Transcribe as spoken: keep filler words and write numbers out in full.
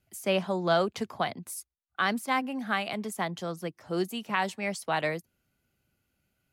say hello to Quince. I'm snagging high-end essentials like cozy cashmere sweaters,